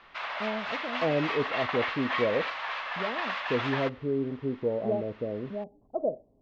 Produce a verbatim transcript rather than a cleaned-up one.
Uh, okay. And it's also a prequel. Yeah. So he had period and prequel on yeah. my thing. Yeah. Okay.